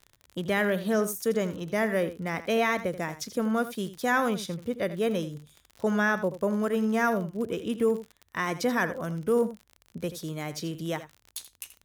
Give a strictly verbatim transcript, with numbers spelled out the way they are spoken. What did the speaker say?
Idara Hills Tudun Idara na ɗaya daga cikin mafi kyawun shimfiɗar yanayi kuma babban wurin yawon buɗe ido a jihar Ondo da ke Najeriya.